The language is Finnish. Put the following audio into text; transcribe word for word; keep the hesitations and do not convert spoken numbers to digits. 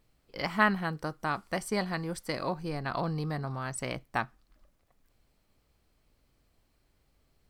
hänhän, tota, tai siellähän just se ohjeena on nimenomaan se, että